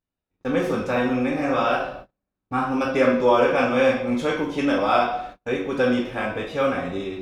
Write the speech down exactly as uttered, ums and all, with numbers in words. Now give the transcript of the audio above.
จะไม่สนใจมึงได้ไงวะมาเรามาเตรียมตัวด้วยกันเว้ยมึงช่วยกูคิดหน่อยว่าเฮ้ยกูจะมีแผนไปเที่ยวไหนดี